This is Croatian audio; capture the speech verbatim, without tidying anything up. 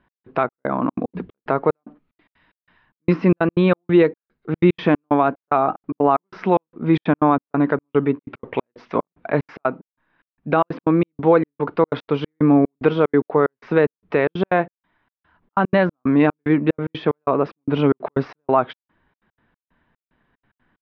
tako je ono multiple. Tako da mislim da nije uvijek više novaca blagoslov, više novaca nekad može biti prokletstvo. E sad, da li smo mi bolji zbog toga što živimo u državi u kojoj sve teže? A ne znam, ja bi ja više voljela da smo u državi u kojoj sve lakše.